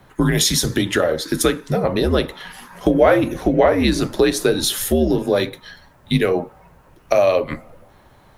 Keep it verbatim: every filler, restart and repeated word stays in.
we're going to see some big drives. It's like, no, man, like Hawaii, Hawaii is a place that is full of like, you know, um,